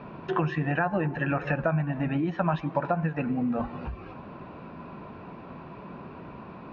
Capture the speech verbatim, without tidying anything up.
Es considerado entre los certámenes de belleza más importantes del mundo.